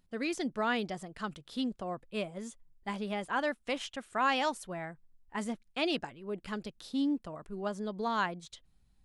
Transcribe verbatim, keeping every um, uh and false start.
The reason Brian doesn't come to Kingthorpe is that he has other fish to fry elsewhere, as if anybody would come to Kingthorpe who wasn't obliged.